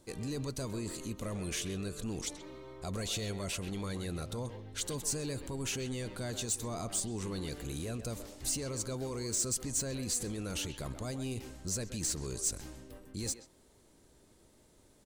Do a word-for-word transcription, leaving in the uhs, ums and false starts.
для бытовых и промышленных нужд. Обращаем ваше внимание на то, что в целях повышения качества обслуживания клиентов все разговоры со специалистами нашей компании записываются. Если